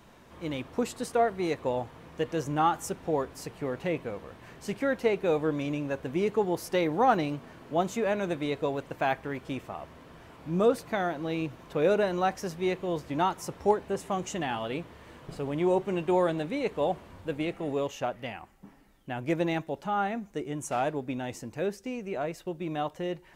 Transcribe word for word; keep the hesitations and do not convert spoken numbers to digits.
in a push-to-start vehicle that does not support secure takeover. Secure takeover meaning that the vehicle will stay running once you enter the vehicle with the factory key fob. Most currently, Toyota and Lexus vehicles do not support this functionality, so when you open a door in the vehicle, the vehicle will shut down. Now, given ample time, the inside will be nice and toasty, the ice will be melted,